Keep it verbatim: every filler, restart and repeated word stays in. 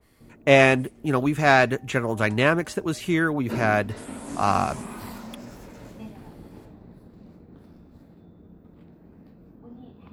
And, you know, we've had General Dynamics that was here. We've had... Uh,